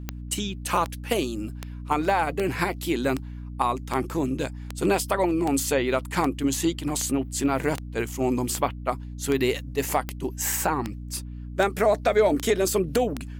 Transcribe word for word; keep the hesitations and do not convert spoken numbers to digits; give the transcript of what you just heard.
T-Tot Payne. Han lärde den här killen allt han kunde. Så nästa gång någon säger att countrymusiken har snott sina rötter från de svarta så är det de facto sant. Vem pratar vi om? Killen som dog